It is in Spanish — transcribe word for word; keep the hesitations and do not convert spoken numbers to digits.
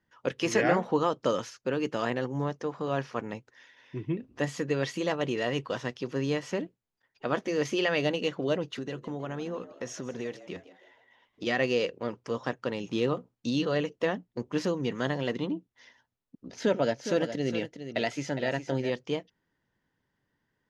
Porque eso lo ¿Ya? hemos jugado todos, creo que todos en algún momento hemos jugado al Fortnite. Ujú. Entonces, de por sí la variedad de cosas que podía hacer, aparte de por sí la mecánica de jugar un shooter como con amigos, es súper divertido. Y ahora que, bueno, puedo jugar con el Diego y con el Esteban, incluso con mi hermana, con la Trini, súper bacán, súper entretenido. La season de ahora está muy divertida.